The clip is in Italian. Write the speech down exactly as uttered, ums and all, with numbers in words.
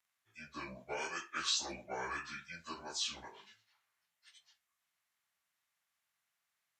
interurbane, extraurbane e internazionali.